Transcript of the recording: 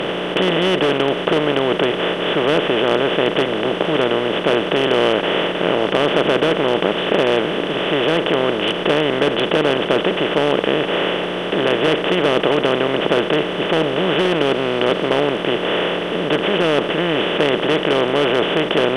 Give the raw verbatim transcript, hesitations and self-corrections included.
piliers de nos communautés. Souvent, ces gens-là s'impliquent beaucoup dans nos municipalités. Là. On pense à FADOC, mais on pense à ces gens qui ont du temps, ils mettent du temps dans la municipalité, qui font euh, la vie active, entre autres, dans nos municipalités. Ils font bouger notre, notre monde, puis de plus en plus ils s'impliquent. Là. Moi, je sais que